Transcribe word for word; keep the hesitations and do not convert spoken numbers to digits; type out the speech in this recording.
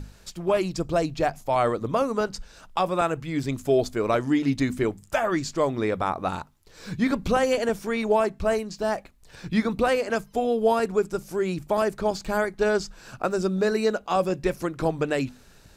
way to play Jetfire at the moment other than abusing Force Field. I really do feel very strongly about that. You can play it in a free wide planes deck. You can play it in a four wide with the free five cost characters, and there's a million other different combinations.